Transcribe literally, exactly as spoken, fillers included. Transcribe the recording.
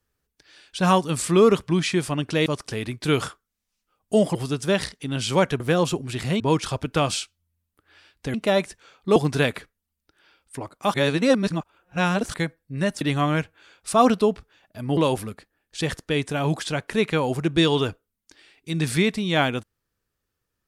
Ze haalt een fleurig blouseje van een kleed wat kleding terug. Ongelooflijk het weg in een zwarte welze om zich heen boodschappentas. Ter kijkt Logentrek. Vlak achter weer met een rare net dinghanger, vouwt het op en ongelooflijk, zegt Petra Hoekstra Krikke over de beelden. In de veertien jaar dat